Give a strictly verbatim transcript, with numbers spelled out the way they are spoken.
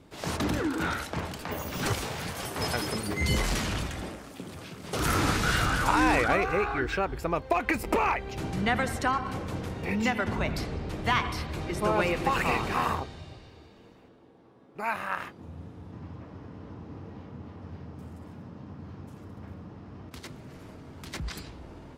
I, I hate your shot because I'm a fucking sponge! Never stop, never quit. That is the oh, way of the car. Ah.